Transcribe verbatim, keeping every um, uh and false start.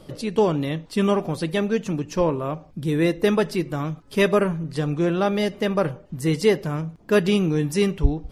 Chitone, Chinor Consa Jamgu Chumbuchola, Give Temba Chitan, Keber, Jamgu Lame Tember, Zejetan, Kading Gunzintu,